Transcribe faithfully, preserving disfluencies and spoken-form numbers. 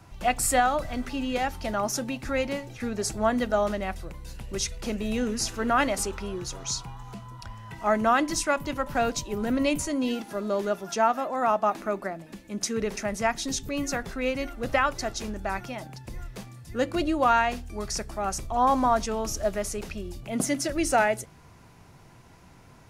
Excel and P D F can also be created through this one development effort, which can be used for non-S A P users. Our non-disruptive approach eliminates the need for low-level Java or A B A P programming. Intuitive transaction screens are created without touching the back end. Liquid U I works across all modules of S A P, and since it resides